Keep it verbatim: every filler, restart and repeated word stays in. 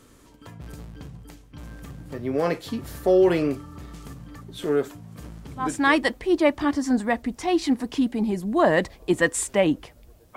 And you want to keep folding sort of... Last night that P J Patterson's reputation for keeping his word is at stake.